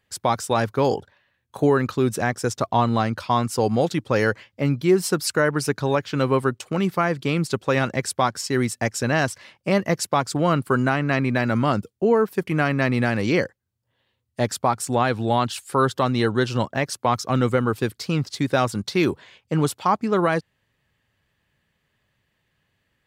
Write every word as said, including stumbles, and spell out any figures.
Xbox Live Gold. Core includes access to online console multiplayer and gives subscribers a collection of over twenty-five games to play on Xbox Series X and S and Xbox One for nine ninety-nine a month or fifty-nine ninety-nine a year. Xbox Live launched first on the original Xbox on November fifteenth, two thousand two, and was popularized